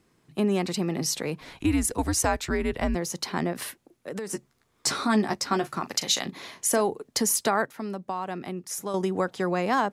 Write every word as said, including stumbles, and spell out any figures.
in the entertainment industry. It is oversaturated, and there's a ton of there's a ton, a ton of competition. So to start from the bottom and slowly work your way up